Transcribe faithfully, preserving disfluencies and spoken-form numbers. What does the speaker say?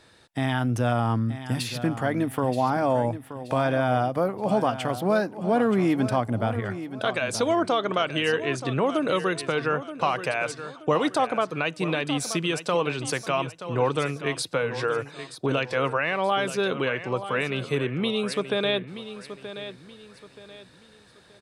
And, um, and yeah, she's been pregnant for a while, for a while but, uh, but well, hold on, Charles, what, what are we even talking about here? Okay, so what we're talking about here is the Northern Overexposure podcast, where we talk about the nineteen nineties C B S television sitcom, Northern Exposure. We like to overanalyze it, we like to look for any hidden meanings within it.